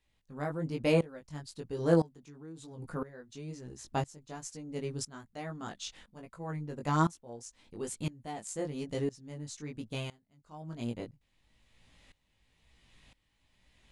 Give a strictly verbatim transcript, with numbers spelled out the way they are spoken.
The Reverend Debater attempts to belittle the Jerusalem career of Jesus by suggesting that he was not there much, when according to the Gospels, it was in that city that his ministry began and culminated.